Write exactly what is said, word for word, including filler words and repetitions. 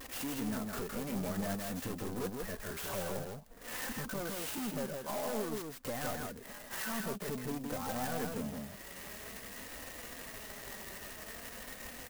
She did not put any more nuts into the woodpecker's hole, because she had always doubted how they could be got out again.